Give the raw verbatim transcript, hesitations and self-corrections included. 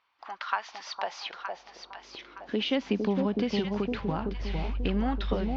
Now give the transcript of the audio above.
Contrastes spatiaux. Richesse et pauvreté se côtoient et montrent